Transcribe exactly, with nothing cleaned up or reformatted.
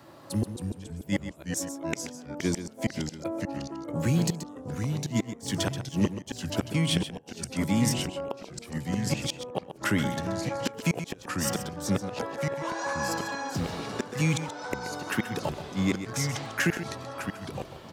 Read, read, fusion, creed, creed, creed, creed, creed, creed.